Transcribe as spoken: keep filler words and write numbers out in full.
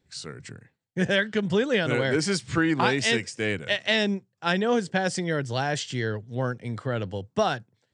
surgery. They're completely unaware. This is pre-LASIK data. And I know his passing yards last year weren't incredible, but